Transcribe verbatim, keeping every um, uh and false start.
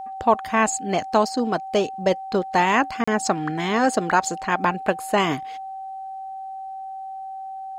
podcast អ្នកតស៊ូមតិ Betoota ថាសំណើសម្រាប់ស្ថាប័នប្រឹក្សា